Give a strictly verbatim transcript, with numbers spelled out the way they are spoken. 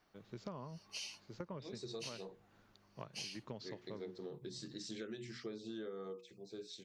C'est ça, hein. C'est ça quand ouais, c'est ça, c'est ouais. ça. Ouais, vu qu'on sort pas. Exactement. Et si, et si jamais tu choisis, euh, petit conseil, si